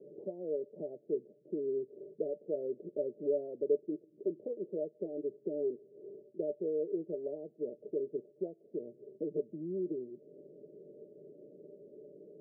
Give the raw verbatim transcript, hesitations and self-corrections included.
prior passage to that plague as well. But it's important for us to understand that there is a logic, there's a structure, there's a beauty